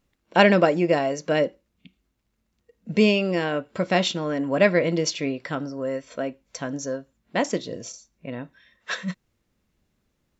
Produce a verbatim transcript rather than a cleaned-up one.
I don't know about you guys, but being a professional in whatever industry comes with like tons of messages, you know?